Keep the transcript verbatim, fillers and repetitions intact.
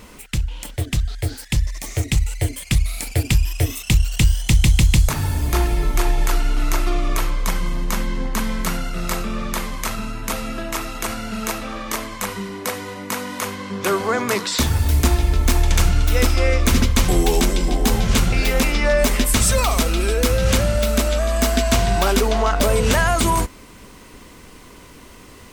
Remix. Yeah, yeah. Whoa, whoa. Yeah, yeah. Charlie. Maluma bailando.